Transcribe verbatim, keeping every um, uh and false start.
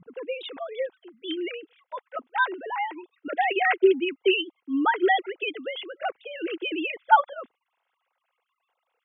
प्रदेश warriors की team ने उप कप्तान बुलाया है। बताइए कि दीप्ति महिला क्रिकेट विश्व कप खेलने के लिए साउथ